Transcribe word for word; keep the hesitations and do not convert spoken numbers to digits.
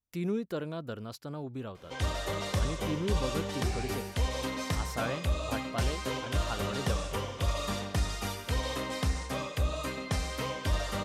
तिनूय तरंगां धरनासतना उबीं रावतात, आनी तिनूय भगत तीनकडेचे, आसाळें, भाटपाले आनी हालोडे देवाचे.